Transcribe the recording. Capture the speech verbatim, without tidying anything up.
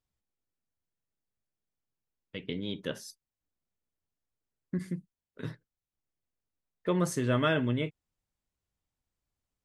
Pequeñitos. ¿Cómo se llama el muñeco?